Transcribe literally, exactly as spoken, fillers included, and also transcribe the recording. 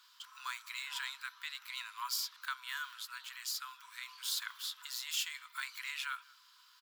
uma igreja ainda peregrina. Nós caminhamos na direção do reino dos céus. Existe a igreja